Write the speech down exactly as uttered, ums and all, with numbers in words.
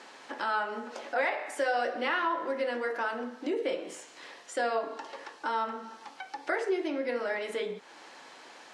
Um, all right, so now we're gonna work on new things. So um, first new thing we're gonna learn is a